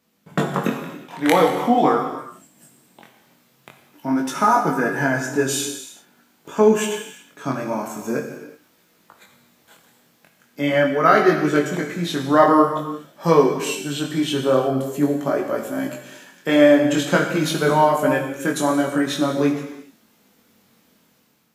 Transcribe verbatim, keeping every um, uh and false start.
The oil cooler, on the top of it has this post coming off of it. And what I did was I took a piece of rubber hose. This is a piece of uh, old fuel pipe, I think. And just cut a piece of it off, and it fits on there pretty snugly.